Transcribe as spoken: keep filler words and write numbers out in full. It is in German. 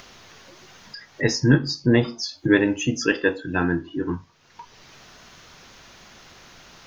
Es nützt nichts, über den Schiedsrichter zu lamentieren.